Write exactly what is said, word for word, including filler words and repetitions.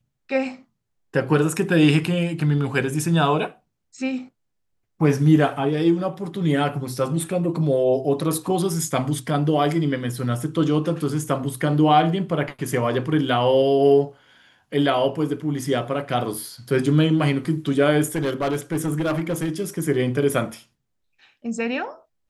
¿Qué? ¿Te acuerdas que te dije que, que mi mujer es diseñadora? Sí. Pues mira, hay ahí una oportunidad, como estás buscando como otras cosas, están buscando a alguien y me mencionaste Toyota, entonces están buscando a alguien para que se vaya por el lado, el lado pues de publicidad para carros. Entonces yo me imagino que tú ya debes tener varias piezas gráficas hechas que sería interesante. ¿En serio?